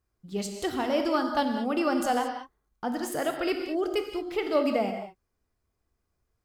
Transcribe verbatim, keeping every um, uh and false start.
ಎಷ್ಟ್ ಹಳೇದು ಅಂತ ನೋಡಿ ಒಂದ್ಸಲ. ಅದ್ರ ಸರಪಳಿ ಪೂರ್ತಿ ತುಕ್ಕ್ ಹಿಡ್ದೋಗಿದೆ.